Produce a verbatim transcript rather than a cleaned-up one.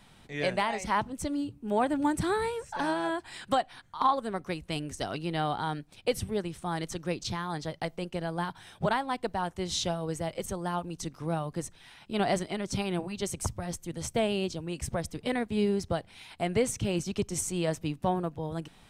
Yeah. And that right. has happened to me more than one time. Uh, but all of them are great things, though. You know, um, it's really fun. It's a great challenge. I, I think it allow. What I like about this show is that it's allowed me to grow. Because, you know, as an entertainer, we just express through the stage and we express through interviews. But in this case, you get to see us be vulnerable and